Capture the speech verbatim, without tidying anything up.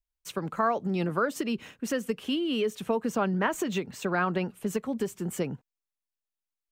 from Carleton University, who says the key is to focus on messaging surrounding physical distancing.